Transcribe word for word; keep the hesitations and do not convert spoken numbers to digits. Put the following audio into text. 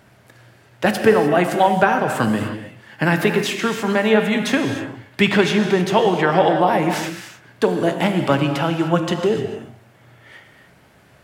That's been a lifelong battle for me. And I think it's true for many of you too, because you've been told your whole life, don't let anybody tell you what to do.